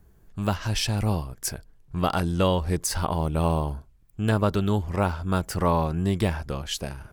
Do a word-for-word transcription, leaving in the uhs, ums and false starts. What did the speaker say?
و حشرات و الله تعالی نود و نه رحمت را نگه داشته.